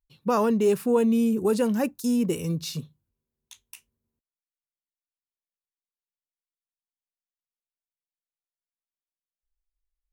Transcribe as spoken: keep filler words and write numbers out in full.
ba wanda ya fi wani wajen haƙƙi da ‘yanci.